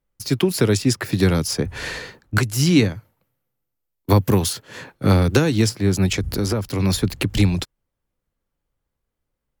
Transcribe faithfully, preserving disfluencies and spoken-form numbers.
Конституции Российской Федерации. Где вопрос, да, если, значит, завтра у нас все-таки примут